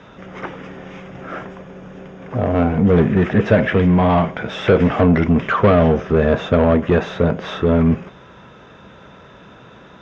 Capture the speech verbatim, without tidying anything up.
Uh, well, it, it, it's actually marked seven hundred twelve there, so I guess that's um,